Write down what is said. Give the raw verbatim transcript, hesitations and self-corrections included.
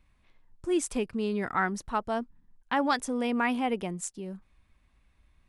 Please take me in your arms, Papa. I want to lay my head against you.